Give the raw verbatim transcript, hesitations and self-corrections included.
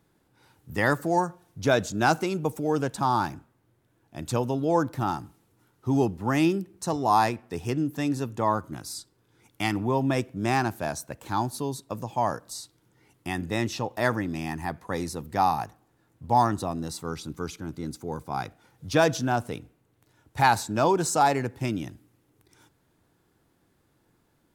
Therefore, judge nothing before the time, until the Lord come, who will bring to light the hidden things of darkness, and will make manifest the counsels of the hearts. And then shall every man have praise of God. Barnes on this verse in First Corinthians four five. Judge nothing. Pass no decided opinion.